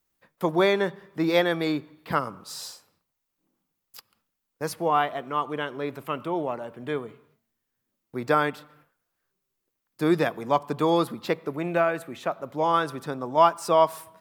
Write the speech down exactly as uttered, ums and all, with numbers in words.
for when the enemy comes. That's why at night we don't leave the front door wide open, do we? We don't do that. We lock the doors, we check the windows, we shut the blinds, we turn the lights off.